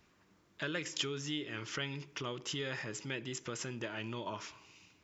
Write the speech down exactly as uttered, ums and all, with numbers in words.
Alex Josey and Frank Cloutier has met this person that I know of